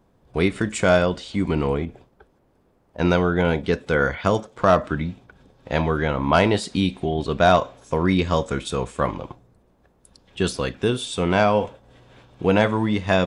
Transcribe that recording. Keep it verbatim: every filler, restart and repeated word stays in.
wait for child, humanoid, and then we're going to get their health property, and we're going to minus equals about three health or so from them. Just like this. So now, whenever we have